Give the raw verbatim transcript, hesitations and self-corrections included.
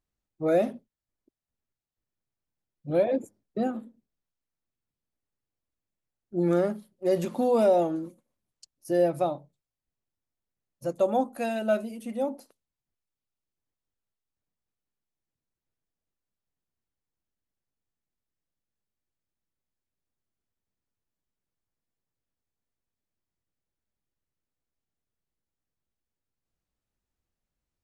Ouais, ouais, c'est bien. Ouais. Et du coup, euh, c'est, enfin, ça te manque euh, la vie étudiante?